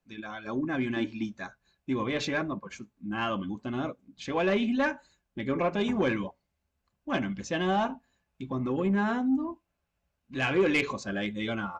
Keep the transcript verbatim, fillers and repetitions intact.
de la laguna había una islita. Digo, voy llegando, pues yo nado, me gusta nadar. Llego a la isla, me quedo un rato ahí y vuelvo. Bueno, empecé a nadar y cuando voy nadando, la veo lejos a la isla. Digo, nada,